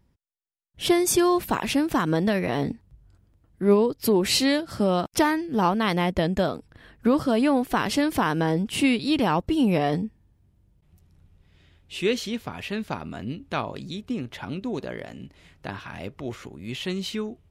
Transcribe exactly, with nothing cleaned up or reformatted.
深修法身法门的人，如祖师和詹老奶奶等等，如何用法身法门去医疗病人？学习法身法门到一定程度的人，但还不属于深修，